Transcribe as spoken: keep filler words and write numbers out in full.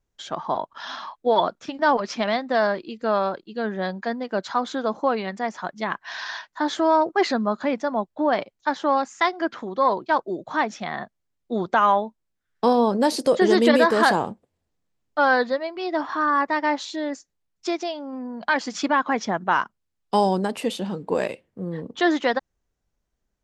时候，我听到我前面的一个一个人跟那个超市的货员在吵架，他说为什么可以这么贵？他说三个土豆要五块钱，五刀，哦，那是多就是人民币觉得很，多少？呃，人民币的话大概是接近二十七八块钱吧，哦，那确实很贵。嗯。就是觉得。